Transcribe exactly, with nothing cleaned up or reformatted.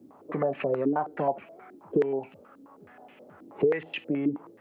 documents or your laptop to H P